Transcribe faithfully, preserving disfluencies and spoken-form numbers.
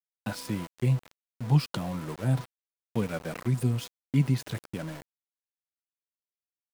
Así que busca un lugar fuera de ruidos y distracciones.